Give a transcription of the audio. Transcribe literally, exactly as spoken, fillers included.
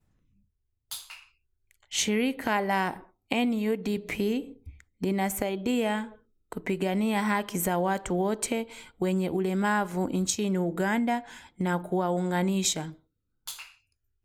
Shirika la N U D P linasaidia kupigania haki za watu wote wenye ulemavu nchini Uganda na kuwaunganisha.